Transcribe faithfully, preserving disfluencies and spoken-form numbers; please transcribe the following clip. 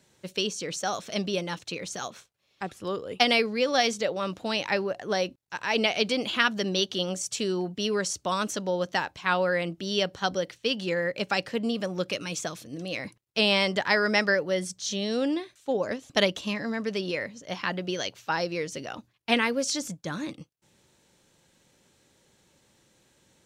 to face yourself and be enough to yourself. Absolutely. And I realized at one point, I w- like I, I didn't have the makings to be responsible with that power and be a public figure if I couldn't even look at myself in the mirror. And I remember it was June fourth, but I can't remember the year. It had to be like five years ago. And I was just done.